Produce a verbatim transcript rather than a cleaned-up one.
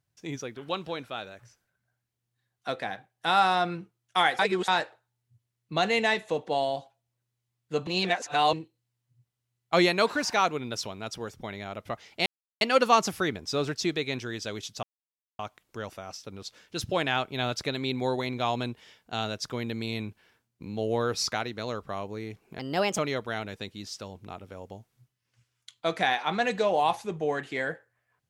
He's like the one point five x. Okay. Um. All right. So we got Monday Night Football. The beam at Melbourne. Oh yeah, no Chris Godwin in this one. That's worth pointing out up front. And, and no Devonta Freeman. So those are two big injuries that we should talk, talk real fast and just just point out. You know, that's going to mean more Wayne Gallman. Uh, that's going to mean more Scotty Miller probably. And no Antonio Brown. I think he's still not available. Okay, I'm going to go off the board here.